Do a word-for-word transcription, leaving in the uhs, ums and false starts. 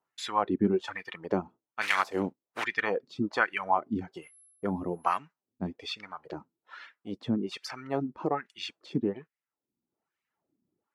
뉴스와 리뷰를 전해드립니다. 안녕하세요. 우리들의 진짜 영화 이야기, 영화로 맘 나이트 시네마입니다. 이천이십삼년 팔월 이십칠일